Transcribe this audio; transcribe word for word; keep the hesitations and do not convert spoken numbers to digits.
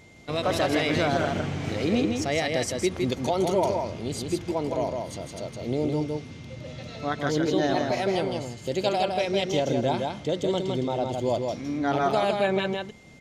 Kau sadar ya, ini saya ada speed the control. Ini speed control. Ini untuk untuk R P M-nya. Jadi kalau R P M-nya dia rendah, dia cuma di lima ratus watt. Tapi kalau R P M-nya